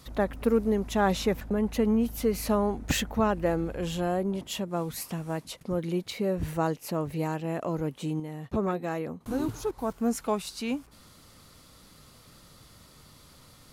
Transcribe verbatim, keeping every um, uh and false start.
W tak trudnym czasie męczennicy są przykładem, że nie trzeba ustawać w modlitwie, w walce o wiarę, o rodzinę. Pomagają. Dają przykład męskości.